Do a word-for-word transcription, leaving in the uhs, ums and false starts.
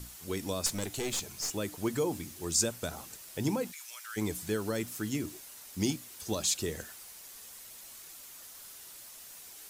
weight loss medications like Wegovy or Zepbound, and you might be wondering if they're right for you. Meet PlushCare.